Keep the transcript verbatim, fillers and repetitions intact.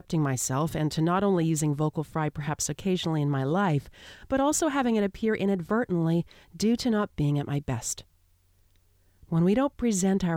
accepting myself and to not only using vocal fry perhaps occasionally in my life, but also having it appear inadvertently due to not being at my best. When we don't present our